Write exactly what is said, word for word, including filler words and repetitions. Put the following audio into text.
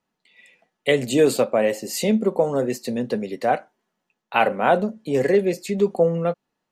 El dios aparece siempre con una vestimenta militar, armado y revestido con una